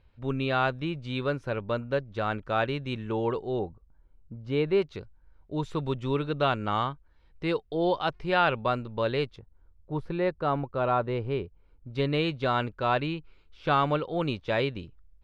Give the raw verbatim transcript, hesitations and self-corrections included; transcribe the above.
बुनियादी जीवन सरबंधत जानकारी दी लोड़ होग, जेह्‌दे च उस बजुर्ग दा नांऽ ते ओह् हथ्यारबंद बलें च कुसलै कम्म करा दे हे जनेही जानकारी शामल होनी चाहिदी।